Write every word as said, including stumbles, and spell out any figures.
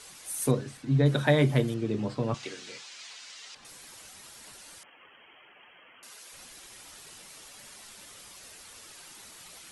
そうです。意外と早いタイミングでもうそうなってるんで。